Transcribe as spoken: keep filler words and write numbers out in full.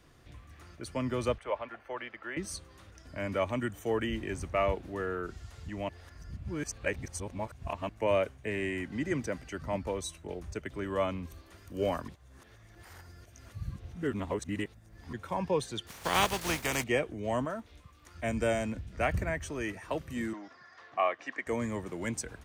This one goes up to one hundred forty degrees, and one hundred forty is about where you want. But a medium temperature compost will typically run warm. Your compost is probably going to get warmer, and then that can actually help you uh, keep it going over the winter.